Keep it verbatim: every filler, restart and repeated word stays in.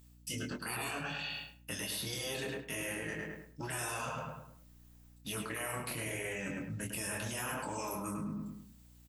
si me tocara elegir eh, una edad, yo creo que me quedaría con